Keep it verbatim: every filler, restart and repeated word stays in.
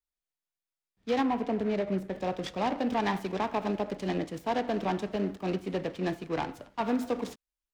Ieri am avut întâlnire cu Inspectoratul Școlar pentru a ne asigura că avem toate cele necesare pentru a începe în condiții de deplină siguranță. Avem stocuri